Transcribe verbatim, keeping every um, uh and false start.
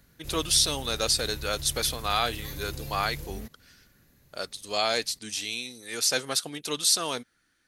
introdução, né, da série, dos personagens, do Michael, do Dwight, do Jim. Eu serve mais como introdução. É